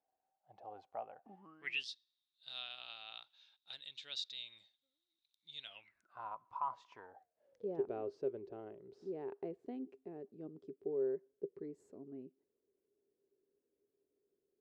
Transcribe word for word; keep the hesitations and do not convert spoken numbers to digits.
until his brother. Which is uh, an interesting, you know... Uh, posture yeah. to bow seven times. Yeah, I think at Yom Kippur, the priests only